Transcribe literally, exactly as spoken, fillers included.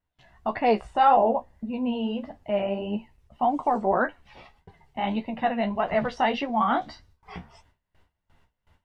Okay, so you need a foam core board, and you can cut it in whatever size you want.